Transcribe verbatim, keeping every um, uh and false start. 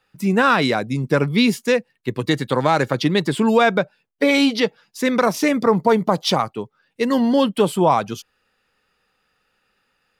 centinaia di interviste che potete trovare facilmente sul web, Page sembra sempre un po' impacciato e non molto a suo agio.